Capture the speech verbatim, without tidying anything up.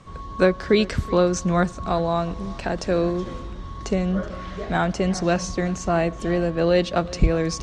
The creek flows north along Catoctin Mountain's western side through the village of Taylorstown.